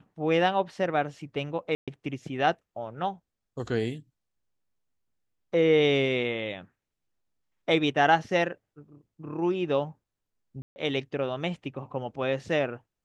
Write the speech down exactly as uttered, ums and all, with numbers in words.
puedan observar si tengo electricidad o no. Ok. Eh, evitar hacer ruido electrodomésticos, como puede ser